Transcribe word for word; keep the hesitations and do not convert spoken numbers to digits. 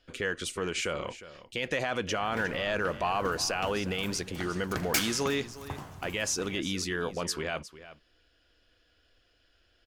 characters for the show. Can't they have a John or an Ed or a Bob or a Sally, names that can be remembered more easily? I guess it'll get easier once we have